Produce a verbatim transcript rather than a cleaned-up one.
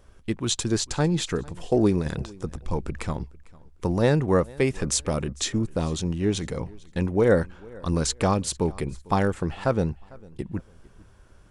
It was to this tiny strip of Holy Land that the Pope had come, the land where a faith had sprouted two thousand years ago, and where, unless God spoke in fire from heaven, it would